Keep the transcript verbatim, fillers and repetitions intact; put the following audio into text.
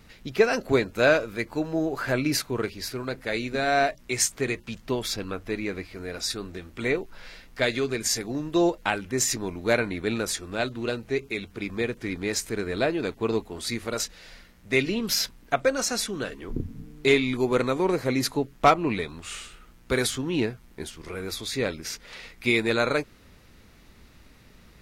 Y que dan cuenta de cómo Jalisco registró una caída estrepitosa en materia de generación de empleo. Cayó del segundo al décimo lugar a nivel nacional durante el primer trimestre del año, de acuerdo con cifras del I M S S. Apenas hace un año, el gobernador de Jalisco, Pablo Lemus, presumía en sus redes sociales que en el arranque